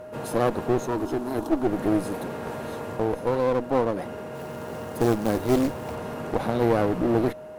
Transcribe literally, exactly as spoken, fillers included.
salaada kuu soo gashay inaad ku gabagabaysato oo xoolo yar boora leh tilmaad heli waxaa la yaabay in laga